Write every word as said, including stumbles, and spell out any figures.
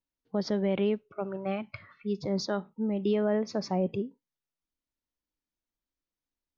was a very prominent feature of medieval society.